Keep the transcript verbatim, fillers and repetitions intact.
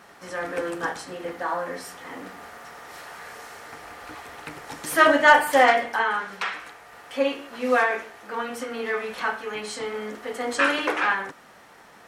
These are really much needed dollars. And so with that said, um, Kate, you are going to need a recalculation potentially. Um,